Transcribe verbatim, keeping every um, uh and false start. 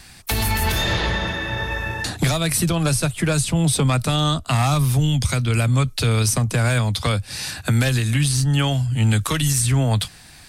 Grave accident de la circulation ce matin à Avon, près de la Motte Saint-Héret, entre Melle et Lusignan. Une collision entre